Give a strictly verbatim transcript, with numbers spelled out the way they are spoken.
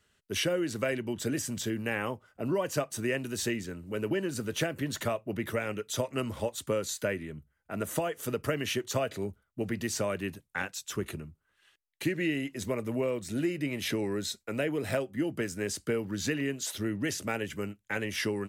The show is available to listen to now and right up to the end of the season, when the winners of the Champions Cup will be crowned at Tottenham Hotspur Stadium and the fight for the Premiership title will be decided at Twickenham. Q B E is one of the world's leading insurers, and they will help your business build resilience through risk management and insurance